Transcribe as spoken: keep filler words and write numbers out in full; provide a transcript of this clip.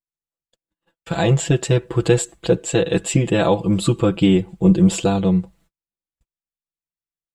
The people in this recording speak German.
Vereinzelte Podestplätze erzielte er auch im Super-G und im Slalom.